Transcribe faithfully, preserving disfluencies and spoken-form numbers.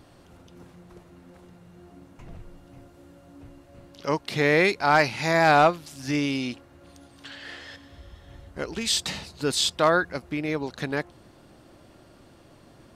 Okay, I have the, at least the start of being able to connect